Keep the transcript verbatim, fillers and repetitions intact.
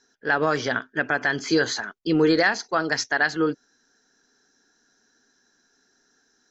la boja, la pretensiosa, i moriràs quan gastaràs l'últim.